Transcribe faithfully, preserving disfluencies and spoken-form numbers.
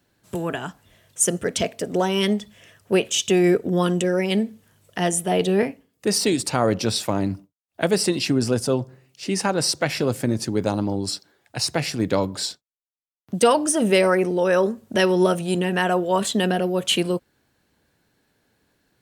border some protected land, which do wander in as they do. This suits Tara just fine. Ever since she was little, she's had a special affinity with animals, especially dogs. Dogs are very loyal. They will love you no matter what, no matter what you look.